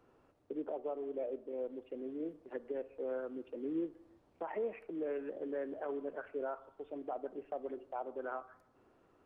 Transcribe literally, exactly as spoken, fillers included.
فريد أزارو لاعب متميز، هداف متميز. صحيح في الآونة الأخيرة خصوصا بعد الإصابة التي تعرض لها